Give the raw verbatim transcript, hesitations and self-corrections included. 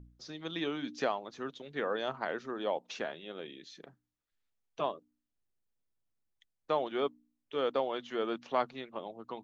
是因为利率降了，其实总体而言还是要便宜了一些。但但我觉得对，但我也觉得 plugin 可能会更